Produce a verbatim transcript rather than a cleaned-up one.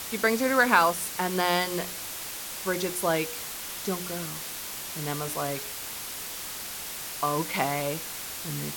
He brings her to her house, and then Bridget's like, don't go. And Emma's like, okay. And they